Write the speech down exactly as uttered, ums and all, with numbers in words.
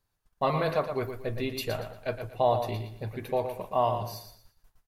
I met up with Aditya at the party and we talked for hours.